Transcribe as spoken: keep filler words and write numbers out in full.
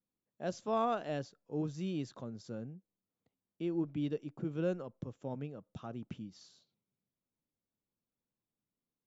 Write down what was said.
as far as Ozzy is concerned it would be the equivalent of performing a party piece